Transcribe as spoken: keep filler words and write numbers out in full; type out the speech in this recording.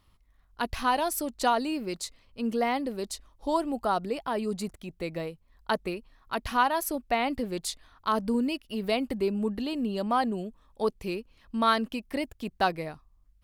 ਅਠਾਰਾਂ ਸੌ ਚਾਲ੍ਹੀ ਵਿੱਚ ਇੰਗਲੈਂਡ ਵਿੱਚ ਹੋਰ ਮੁਕਾਬਲੇ ਆਯੋਜਿਤ ਕੀਤੇ ਗਏ ਅਤੇ ਅਠਾਰਾਂ ਸੌ ਪੈਂਹਠ ਵਿੱਚ ਆਧੁਨਿਕ ਇਵੈਂਟ ਦੇ ਮੁੱਢਲੇ ਨਿਯਮਾਂ ਨੂੰ ਉੱਥੇ ਮਾਨਕੀਕ੍ਰਿਤ ਕੀਤਾ ਗਿਆ।